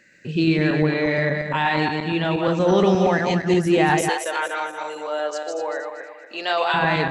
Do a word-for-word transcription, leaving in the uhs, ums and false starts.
here where I, you know, was a little more enthusiastic than I normally was, or, you know, I